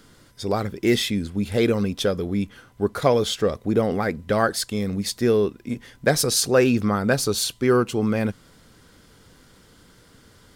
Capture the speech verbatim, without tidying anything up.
There's a lot of issues. We hate on each other. We, we're color struck. We don't like dark skin. We still, that's a slave mind. That's a spiritual man.